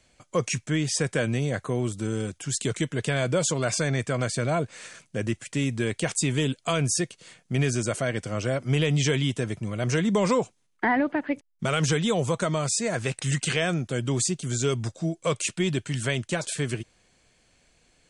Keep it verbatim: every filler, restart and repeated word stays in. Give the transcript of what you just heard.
occupé cette année à cause de tout ce qui occupe le Canada sur la scène internationale. La députée de Cartierville, Ahuntsic, ministre des Affaires étrangères, Mélanie Joly est avec nous. Madame Joly, bonjour. Allô, Patrick. Madame Joly, on va commencer avec l'Ukraine. C'est un dossier qui vous a beaucoup occupé depuis le vingt-quatre février.